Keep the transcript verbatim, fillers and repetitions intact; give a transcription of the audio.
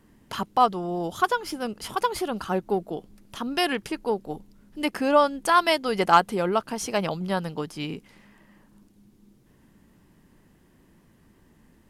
바빠도 화장실은 화장실은 갈 거고 담배를 필 거고 근데 그런 짬에도 이제 나한테 연락할 시간이 없냐는 거지.